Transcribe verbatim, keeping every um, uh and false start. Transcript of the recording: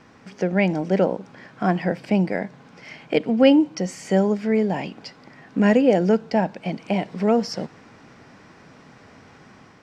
the ring a little on her finger. It winked a silvery light. Maria looked up, and Aunt Rosa